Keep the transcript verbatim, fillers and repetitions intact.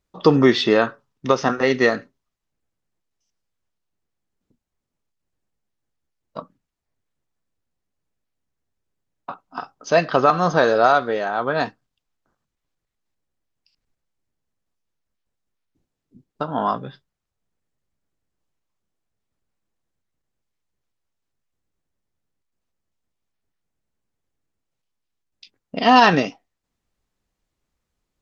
Yaptım bu işi ya. Bu da sendeydi yani. Sen kazandın sayılır abi ya. Bu ne? Tamam abi. Yani